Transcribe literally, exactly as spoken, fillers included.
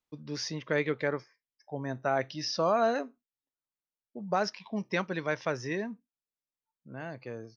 do síndico aí que eu quero comentar aqui só é o básico que com o tempo ele vai fazer, né, que é